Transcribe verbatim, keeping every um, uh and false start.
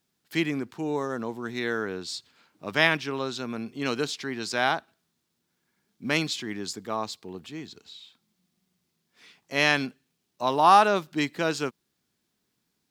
feeding the poor, and over here is evangelism, and you know, this street is that. Main Street is the gospel of Jesus. And a lot of, because of